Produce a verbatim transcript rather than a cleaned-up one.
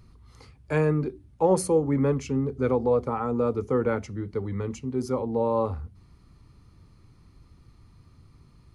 And also we mentioned that Allah Ta'ala, the third attribute that we mentioned is that Allah